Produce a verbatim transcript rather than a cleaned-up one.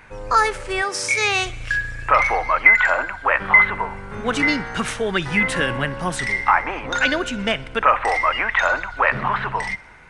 I feel sick. Perform a U-turn when possible. What do you mean, perform a U-turn when possible? I mean... I know what you meant, but... Perform a U-turn when possible.